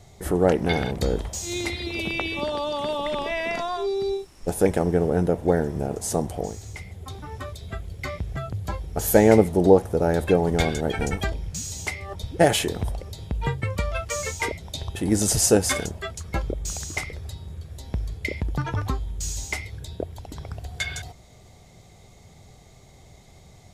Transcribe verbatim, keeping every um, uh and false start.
for right now, but I think I'm going to end up wearing that at some point. A fan of the look that I have going on right now. Cashew. Jesus' assistant.